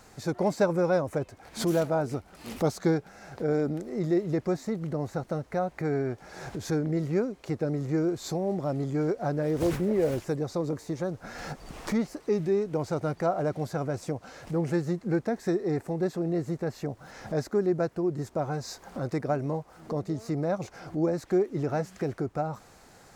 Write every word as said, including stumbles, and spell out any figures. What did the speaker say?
Il se conserverait en fait sous la vase parce que euh, il, est, il est possible dans certains cas que ce milieu, qui est un milieu sombre, un milieu anaérobie, euh, c'est-à-dire sans oxygène, puisse aider dans certains cas à la conservation. Donc le texte est, est fondé sur une hésitation. Est-ce que les bateaux disparaissent intégralement quand ils s'immergent ou est-ce qu'ils restent quelque part